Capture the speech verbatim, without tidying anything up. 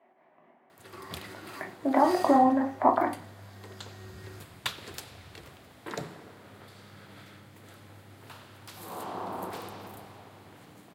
Дом клоуна Спока.